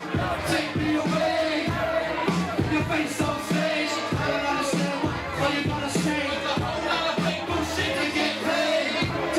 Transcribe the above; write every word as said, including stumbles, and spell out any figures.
Take me away. Your face on stage. I don't understand why you gotta stay.